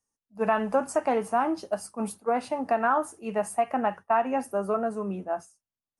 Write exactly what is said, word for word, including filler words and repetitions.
Durant tots aquells anys es construeixen canals i dessequen hectàrees de zones humides.